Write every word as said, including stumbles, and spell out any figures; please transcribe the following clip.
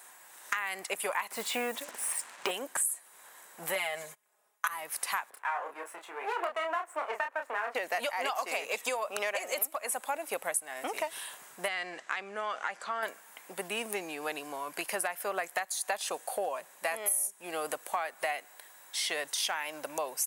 And if your attitude stinks, then I've tapped out of your situation. Yeah, but then that's not, is that personality or is that you're, attitude? No, okay, if you're, you know what it, I mean? It's, it's a part of your personality. Okay. Then I'm not, I can't believe in you anymore because I feel like that's, that's your core. That's, mm. you know, the part that should shine the most.